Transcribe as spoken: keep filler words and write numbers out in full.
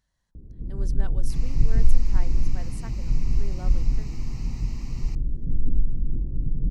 and was met with sweet words and kindness by the second of the three lovely